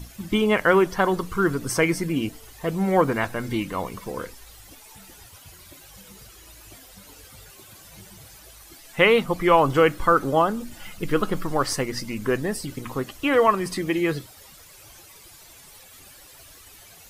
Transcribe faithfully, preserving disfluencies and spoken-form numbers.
being an early title to prove that the Sega C D had more than F M V going for it. Hey, hope you all enjoyed part one. If you're looking for more Sega C D goodness, you can click either one of these two videos